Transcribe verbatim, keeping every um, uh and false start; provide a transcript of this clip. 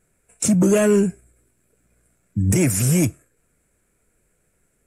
qui bral dévié